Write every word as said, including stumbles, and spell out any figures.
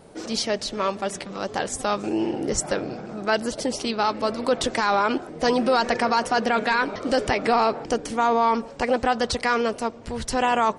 Dzisiaj otrzymałam polskie obywatelstwo. Jestem bardzo szczęśliwa, bo długo czekałam. To nie była taka łatwa droga do tego. To trwało, tak naprawdę czekałam na to półtora roku.